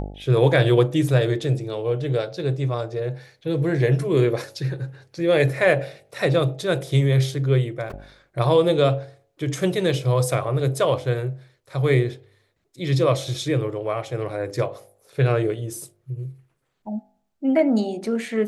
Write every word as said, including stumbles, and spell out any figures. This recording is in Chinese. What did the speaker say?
是的，我感觉我第一次来也被震惊了。我说这个这个地方简直真的不是人住的，对吧？这个这地方也太太像就像田园诗歌一般。然后那个就春天的时候，小羊那个叫声，它会一直叫到十十点多钟，晚上十点多钟还在叫，非常的有意思。嗯。那你就是